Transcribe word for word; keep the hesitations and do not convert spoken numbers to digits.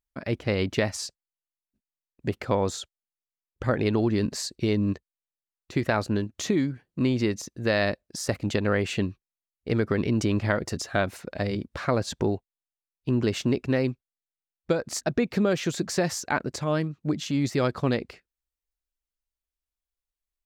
aka Jess, because apparently an audience in two thousand two needed their second generation immigrant Indian character to have a palatable English nickname. But a big commercial success at the time, which used the iconic